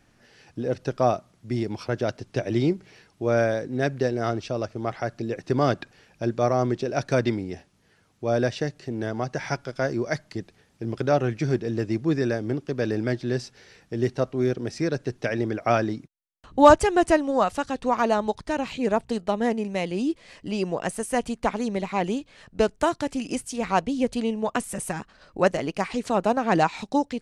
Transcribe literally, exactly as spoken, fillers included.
الارتقاء بمخرجات التعليم، ونبدأ الآن إن شاء الله في مرحلة الاعتماد البرامج الأكاديمية. ولا شك أن ما تحقق يؤكد المقدار الجهد الذي بذل من قبل المجلس لتطوير مسيرة التعليم العالي. وتمت الموافقة على مقترح ربط الضمان المالي لمؤسسات التعليم العالي بالطاقة الاستيعابية للمؤسسة، وذلك حفاظا على حقوق